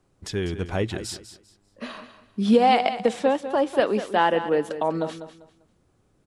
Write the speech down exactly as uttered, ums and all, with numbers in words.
to the pages? Yeah, the first place that we started was on the